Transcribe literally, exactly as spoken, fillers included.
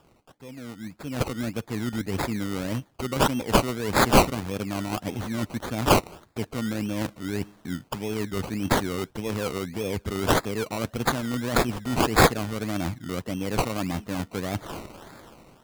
k tomu, či nás to nejak ako ľudí definuje. Teba som oslovil sestra Hermana a už nejaký čas toto meno je tvojou definíciou, tvojho geopriestoru, ale prečo nebola si vždy sestra Hermana? Bola tam Jaroslava Mateláková.